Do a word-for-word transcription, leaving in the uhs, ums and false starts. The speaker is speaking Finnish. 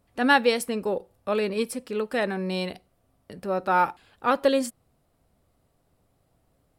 Tämän viestin, kun olin itsekin lukenut, niin tuota, ajattelin